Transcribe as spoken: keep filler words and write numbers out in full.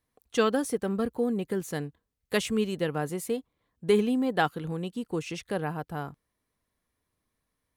چودہ ستمبر کو نکلسن کشمیری دروازے سے دہلی میں داخل ہونے کی کوشش کر رہا تھا ۔